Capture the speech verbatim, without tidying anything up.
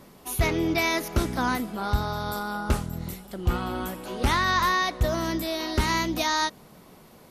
Sendes bukan ma, tempat dia.